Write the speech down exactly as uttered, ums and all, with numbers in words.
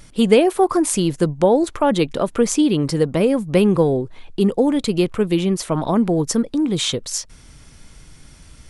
He therefore conceived the bold project of proceeding to the Bay of Bengal in order to get provisions from on board some English ships.